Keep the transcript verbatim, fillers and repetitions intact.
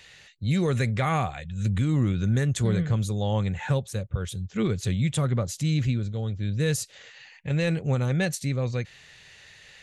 You are the guide, the guru, the mentor mm-hmm. that comes along and helps that person through it. So you talk about Steve, he was going through this. And then when I met Steve, I was like,